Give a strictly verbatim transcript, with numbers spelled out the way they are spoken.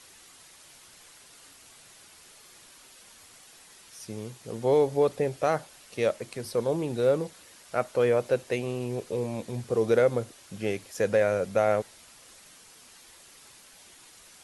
Sim, eu vou, vou tentar, que, que se eu não me engano, a Toyota tem um, um programa de que você dá, dá